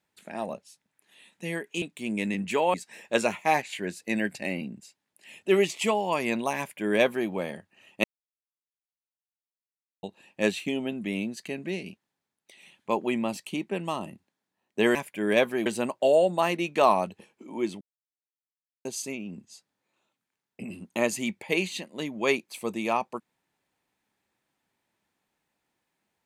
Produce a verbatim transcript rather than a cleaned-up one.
phallus. They are aching and enjoying as a hatress entertains. There is joy and laughter everywhere, and as human beings can be. But we must keep in mind, there after everywhere is an almighty God who is the scenes, as he patiently waits for the opportunity